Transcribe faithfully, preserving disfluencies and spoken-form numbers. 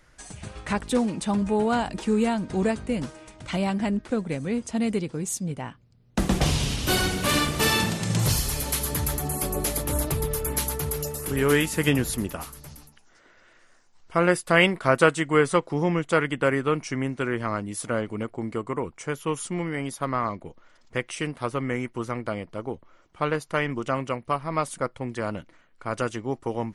각종 정보와 교양, 오락 등 다양한 프로그램을 전해드리고 있습니다. 브이오에이 세계뉴스입니다. 팔레스타인 가자지구에서 구호물자를 기다리던 주민들을 향한 이스라엘군의 공격으로 최소 이십 명이 사망하고 백오십오 명이 부상당했다고 팔레스타인 무장정파 하마스가 통제하는 가자지구